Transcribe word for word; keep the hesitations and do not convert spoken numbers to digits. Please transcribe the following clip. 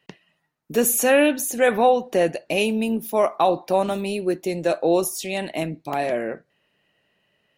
The Serbs revolted, aiming for autonomy within the Austrian Empire.